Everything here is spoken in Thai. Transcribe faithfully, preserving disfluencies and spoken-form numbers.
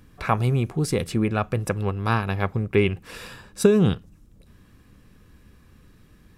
ทำให้มีผู้เสียชีวิตแล้วเป็นจำนวนมากนะครับคุณกรีนซึ่ง